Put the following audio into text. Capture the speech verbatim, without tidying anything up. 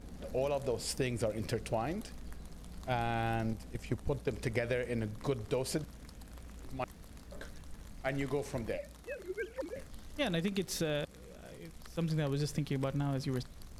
all of those things are intertwined, and if you put them together in a good dosage, and you go from there. Yeah, and I think it's uh, something that I was just thinking about now as you were